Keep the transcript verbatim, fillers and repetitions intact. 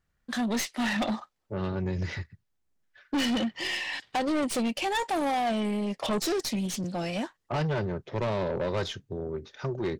가고 싶어요. 아, 네네. 아니면 지금 캐나다에 거주 중이신 거예요? 아니요, 아니요. 돌아와가지고 이제 한국에